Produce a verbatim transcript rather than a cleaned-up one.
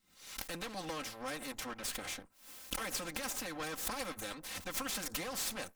and then we'll launch right into our discussion. All right, so the guests today, we'll have five of them. The first is Gail Smith.